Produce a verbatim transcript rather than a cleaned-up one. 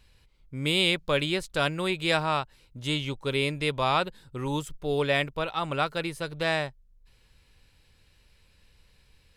में एह् पढ़ियै सटन्न होई गेआ हा जे यूक्रेन दे बाद रूस पोलैंड पर हमला करी सकदा ऐ।